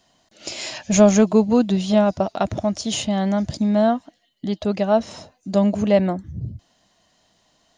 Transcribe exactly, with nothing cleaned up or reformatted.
Georges Gobot devient apprenti chez un imprimeur lithographe d'Angoulême.